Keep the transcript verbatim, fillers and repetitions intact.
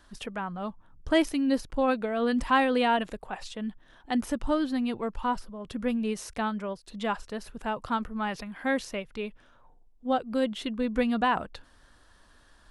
Mister Brownlow, placing this poor girl entirely out of the question, and supposing it were possible to bring these scoundrels to justice without compromising her safety, what good should we bring about?